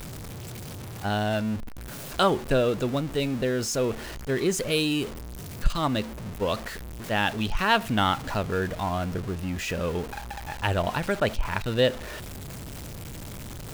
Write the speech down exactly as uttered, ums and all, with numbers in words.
Um, oh, the the one thing there's so there is a comic book that we have not covered on the review show at all. I've read like half of it.